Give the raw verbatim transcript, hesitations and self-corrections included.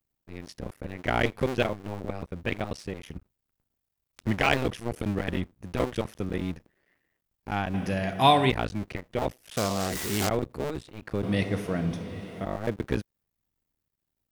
and stuff, and a guy comes out of nowhere with a big Alsatian. The guy looks rough and ready. The dog's off the lead, and uh, Ari hasn't kicked off. So like, how it goes, he could make a friend. All right, because